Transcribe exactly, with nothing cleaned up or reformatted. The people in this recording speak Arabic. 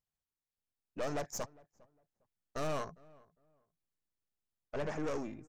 لو انا لعبت صح. اه لعبه حلوه قوي.